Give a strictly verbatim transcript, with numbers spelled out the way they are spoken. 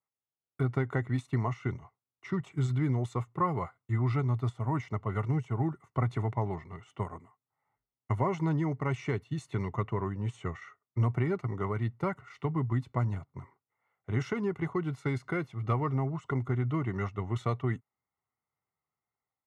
Это как вести машину. Чуть сдвинулся вправо, и уже надо срочно повернуть руль в противоположную сторону. Важно не упрощать истину, которую несешь, но при этом говорить так, чтобы быть понятным. Решение приходится искать в довольно узком коридоре между высотой